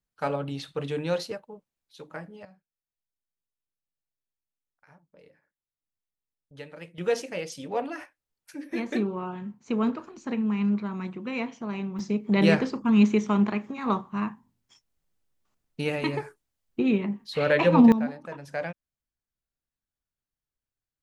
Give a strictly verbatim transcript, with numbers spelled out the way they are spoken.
Kalau di Super Junior sih aku sukanya apa ya, generik juga sih kayak Siwon lah. Ya Siwon. Siwon tuh kan sering main drama juga ya selain musik dan itu Iya, suka ngisi soundtracknya loh Kak. iya, iya. Iya. Suara Eh dia multi ngomong-ngomong talenta Kak, dan sekarang